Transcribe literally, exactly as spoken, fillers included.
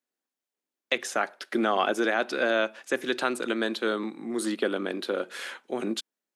Exakt, genau. Also der hat äh, sehr viele Tanzelemente, Musikelemente und